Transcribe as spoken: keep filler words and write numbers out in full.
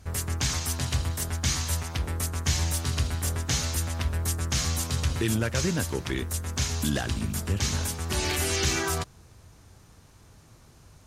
En la cadena COPE, La Linterna.